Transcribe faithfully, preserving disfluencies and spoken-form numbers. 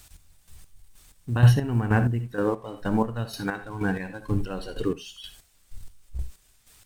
Va ser nomenat dictador pel temor del senat a una guerra contra els etruscs.